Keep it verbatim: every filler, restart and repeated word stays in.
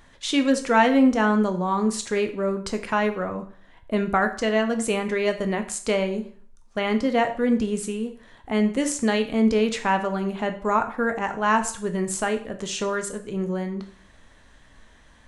She was driving down the long straight road to Cairo, embarked at Alexandria the next day, landed at Brindisi, and this night and day traveling had brought her at last within sight of the shores of England.